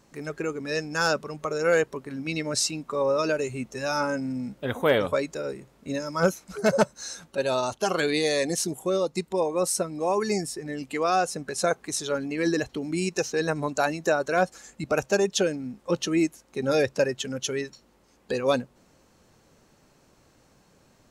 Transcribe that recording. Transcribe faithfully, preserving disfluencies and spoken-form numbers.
que no creo que me den nada por un par de dólares, porque el mínimo es cinco dólares y te dan el juego, el jueguito y, y nada más. Pero está re bien, es un juego tipo Ghosts and Goblins, en el que vas, empezás, qué sé yo, el nivel de las tumbitas, se ven las montañitas de atrás, y para estar hecho en ocho bits, que no debe estar hecho en ocho bits, pero bueno.